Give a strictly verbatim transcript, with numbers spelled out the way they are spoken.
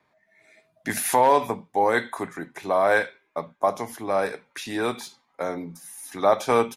Before the boy could reply, a butterfly appeared and fluttered